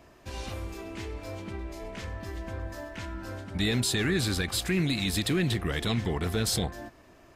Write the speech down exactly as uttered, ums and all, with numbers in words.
The M series is extremely easy to integrate on board a vessel.